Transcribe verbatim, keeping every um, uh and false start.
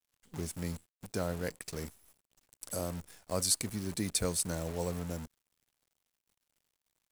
with me directly. Um, I'll just give you the details now while I remember.